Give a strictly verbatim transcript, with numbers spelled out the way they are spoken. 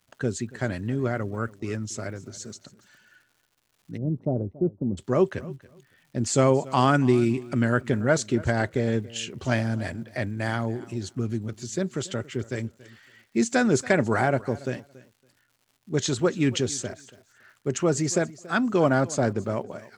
because he kind of knew how to work the inside of the system. The inside of the system was broken. And so on the American Rescue Package plan, and, and now he's moving with this infrastructure thing, he's done this kind of radical thing, which is what you just said, which was he said, I'm going outside the Beltway.